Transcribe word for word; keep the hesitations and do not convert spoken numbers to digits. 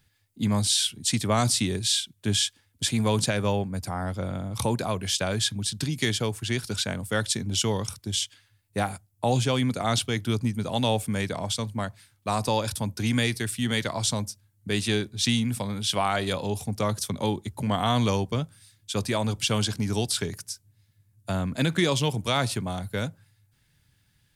iemands situatie is. Dus misschien woont zij wel met haar uh, grootouders thuis. Dan moet ze drie keer zo voorzichtig zijn. Of werkt ze in de zorg. Dus ja, als je al iemand aanspreekt, doe dat niet met anderhalve meter afstand. Maar laat al echt van drie meter, vier meter afstand een beetje zien. Van een zwaaien, oogcontact. Van oh, ik kom maar aanlopen. Zodat die andere persoon zich niet rotschrikt. Um, en dan kun je alsnog een praatje maken.